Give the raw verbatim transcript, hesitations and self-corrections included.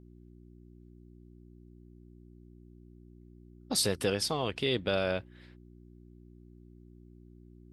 Ah, c'est intéressant, ok, bah,